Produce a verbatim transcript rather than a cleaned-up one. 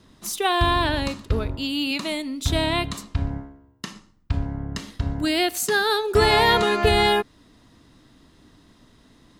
striped or even checked, with some glamour gear.